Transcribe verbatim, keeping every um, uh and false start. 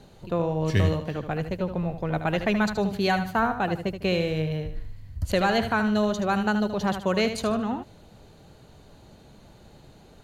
todo, sí. todo, pero parece que como con la pareja hay más confianza, parece que se va dejando, se van dando cosas por hecho, ¿no?